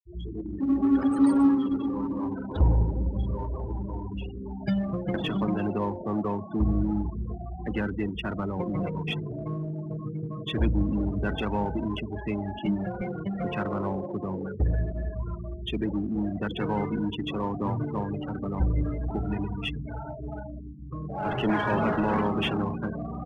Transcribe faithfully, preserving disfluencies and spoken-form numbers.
چه خواندن داستان داستانی اگر دل کربلایی نباشد، چه بگوییم در جواب این که حسین کیست به کربلا خود آمد، چه بگوییم در جواب این که چرا داستان کربلا کهنه نمی‌شود. هر که می‌خواهد ما را بشناسد